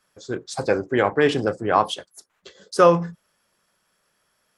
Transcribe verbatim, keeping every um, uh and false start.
such as free operations and free objects. So